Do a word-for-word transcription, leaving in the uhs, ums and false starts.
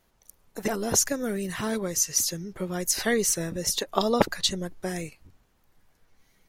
The Alaska Marine Highway System provides ferry service to all of Kachemak Bay.